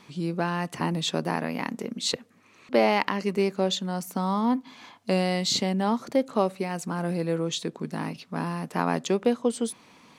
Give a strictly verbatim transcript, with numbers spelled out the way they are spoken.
و تنش‌ها در آینده میشه. به عقیده کارشناسان شناخت کافی از مراحل رشد کودک و توجه به خصوص